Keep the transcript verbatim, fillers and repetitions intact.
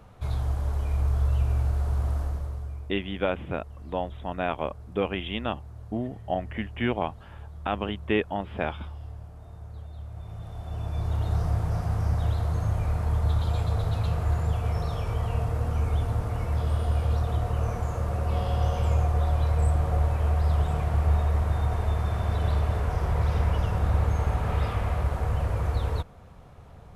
est vivace dans son aire d'origine ou en culture abritée en serre.